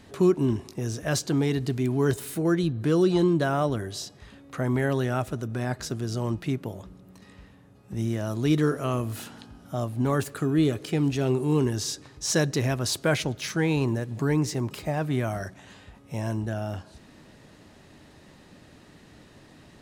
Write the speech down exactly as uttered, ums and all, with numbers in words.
Putin is estimated to be worth forty billion dollars, primarily off of the backs of his own people. The uh, leader of, of North Korea, Kim Jong-un, is said to have a special train that brings him caviar and uh,